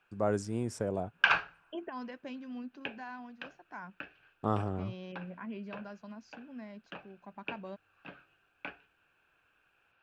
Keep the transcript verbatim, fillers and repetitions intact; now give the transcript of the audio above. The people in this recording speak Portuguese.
barzinhos, sei lá. Então, depende muito da onde você tá. Aham. É, a região da Zona Sul, né? Tipo, Copacabana.